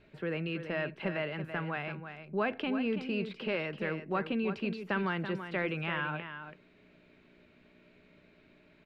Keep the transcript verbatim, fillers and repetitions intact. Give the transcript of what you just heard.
where they need to pivot in some way. What can you teach kids, or what can you teach someone just starting out